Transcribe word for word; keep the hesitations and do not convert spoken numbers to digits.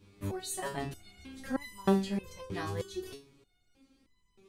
four seven. Current monitoring technology.